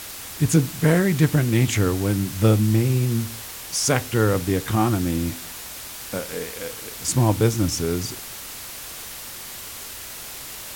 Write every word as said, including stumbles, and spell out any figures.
It's a very different nature when the main sector of the economy, uh, small businesses,